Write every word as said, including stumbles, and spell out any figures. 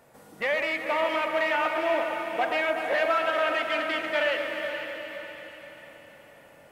ਜਿਹੜੀ ਕੌਮ ਆਪਣੇ ਆਪ ਨੂੰ ਵੱਡਿਆਂ ਸੇਵਾਦਾਰਾਂ ਦੀ ਗਿਣਤੀ 'ਚ ਕਰੇ,